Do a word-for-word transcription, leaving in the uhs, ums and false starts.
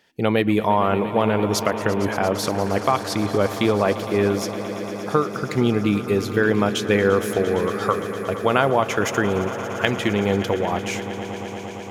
You know, maybe on one end of the spectrum, you have someone like Foxy, who I feel like is, her, her community is very much there for her. Like when I watch her stream, I'm tuning in to watch